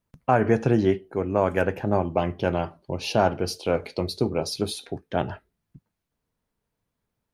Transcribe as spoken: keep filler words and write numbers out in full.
Arbetare gick och lagade kanalbankarna och kärbeströk de stora slussportarna.